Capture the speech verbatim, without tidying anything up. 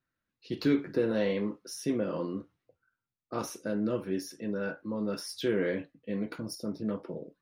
He took the name Simeon as a novice in a monastery in Constantinople.